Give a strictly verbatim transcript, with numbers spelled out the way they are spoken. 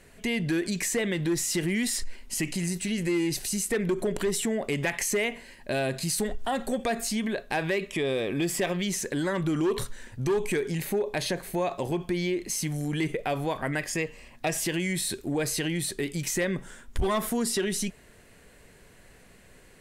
de X M et de Sirius, c'est qu'ils utilisent des systèmes de compression et d'accès euh, qui sont incompatibles avec euh, le service l'un de l'autre. Donc euh, il faut à chaque fois repayer si vous voulez avoir un accès à Sirius ou à Sirius X M. Pour info, Sirius X M